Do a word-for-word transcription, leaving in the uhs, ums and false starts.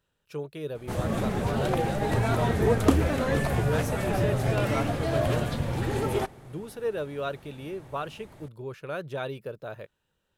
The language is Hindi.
चूंकि रविवार का दूसरे रविवार के लिए वार्षिक उद्घोषणा जारी करता है।